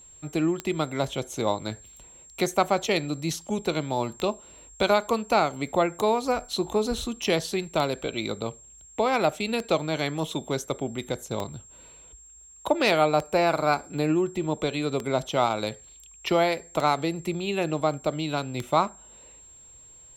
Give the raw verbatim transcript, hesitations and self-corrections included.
durante l'ultima glaciazione, che sta facendo discutere molto per raccontarvi qualcosa su cosa è successo in tale periodo. Poi alla fine torneremo su questa pubblicazione. Com'era la Terra nell'ultimo periodo glaciale, cioè tra ventimila e novantamila anni fa?